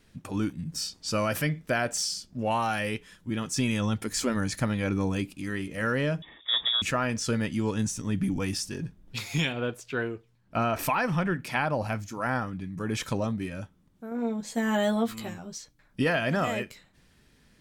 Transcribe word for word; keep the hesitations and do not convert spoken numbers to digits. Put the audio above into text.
pollutants. So I think that's why we don't see any Olympic swimmers coming out of the Lake Erie area. You try and swim it, you will instantly be wasted. Yeah, that's true. Uh, five hundred cattle have drowned in British Columbia. Oh, sad. I love cows. Yeah, I know. It,